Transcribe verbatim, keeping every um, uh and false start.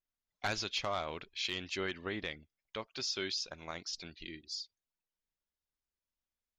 As a child, she enjoyed reading Doctor Seuss and Langston Hughes.